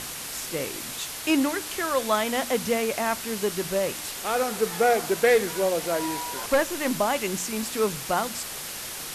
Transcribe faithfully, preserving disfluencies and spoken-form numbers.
stage. In North Carolina, a day after the debate. I don't debate, debate as well as I used to. President Biden seems to have bounced